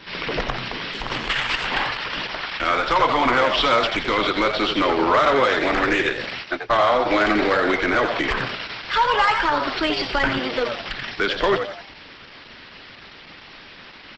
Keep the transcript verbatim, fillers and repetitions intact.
Now, the telephone helps us because it lets us know right away when we're needed, and how, when, and where we can help you. How would I call the police if I needed them? This post...